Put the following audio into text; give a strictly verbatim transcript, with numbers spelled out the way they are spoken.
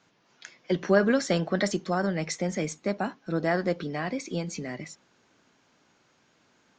El pueblo se encuentra situado en una extensa estepa rodeado de pinares y encinares.